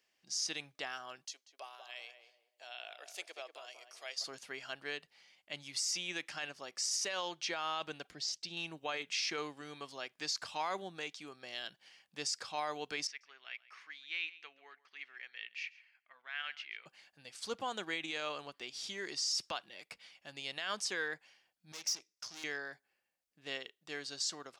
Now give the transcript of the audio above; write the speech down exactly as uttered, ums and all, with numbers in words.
sitting down to buy uh, or think about buying a Chrysler three hundred, and you see the kind of like sell job in the pristine white showroom of like, this car will make you a man. This car will basically like create the Ward Cleaver image around you. And they flip on the radio, and what they hear is Sputnik, and the announcer makes it clear that there's a sort of